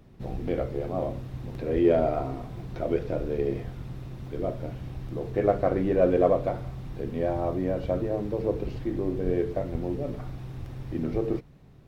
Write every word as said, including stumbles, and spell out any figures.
bombera que llamaban, traía cabezas de, de vacas. Lo que es la carrillera de la vaca, tenía, había, salían dos o tres kilos de carne muy buena. Y nosotros